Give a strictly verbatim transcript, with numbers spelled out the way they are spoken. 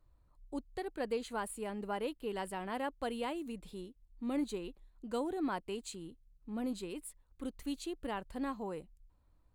उत्तर प्रदेशवासियांद्वारे केला जाणारा पर्यायी विधी म्हणजे गौर मातेची म्हणजेच पृथ्वीची प्रार्थना होय.